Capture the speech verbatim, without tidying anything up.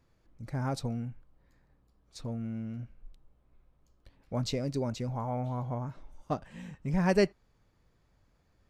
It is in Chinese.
你看它从从往前一直往前滑滑滑滑滑，你看它在